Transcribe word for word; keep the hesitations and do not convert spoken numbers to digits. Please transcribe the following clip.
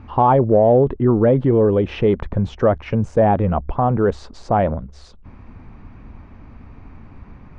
high-walled, irregularly shaped construction sat in a ponderous silence.